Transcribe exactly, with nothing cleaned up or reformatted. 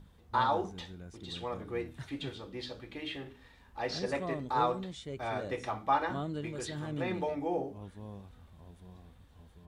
out, which is one of the great features of this application. I selected out uh, the campana because if I'm playing bongo,